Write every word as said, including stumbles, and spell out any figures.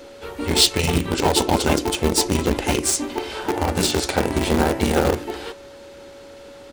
your speed, which also alternates between speed and pace. Uh, this just kind of gives you an idea of